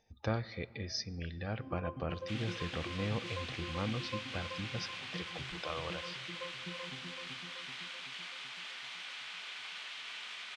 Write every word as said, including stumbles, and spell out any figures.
El puntaje es similar para partidas de torneo entre humanos y partidas entre computadoras.